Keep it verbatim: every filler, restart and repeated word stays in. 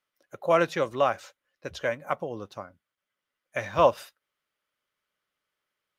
a quality of life that's going up all the time, a health